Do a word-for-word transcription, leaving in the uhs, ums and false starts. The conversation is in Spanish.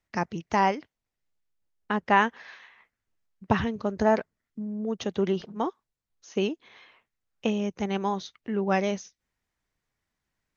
capital, acá vas a encontrar mucho turismo, ¿sí? Eh, tenemos lugares